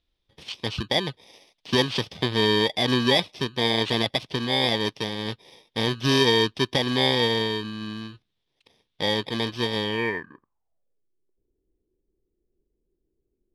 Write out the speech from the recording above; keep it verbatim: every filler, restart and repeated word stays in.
principale, qui elle se retrouve euh, à l'ouest dans un appartement avec un, un gars euh, totalement, euh, euh, comment dire, euh,